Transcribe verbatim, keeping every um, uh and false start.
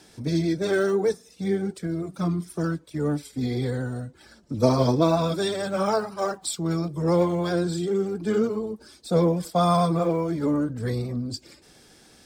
be there with you to comfort your fear. The love in our hearts will grow as you do, so follow your dreams.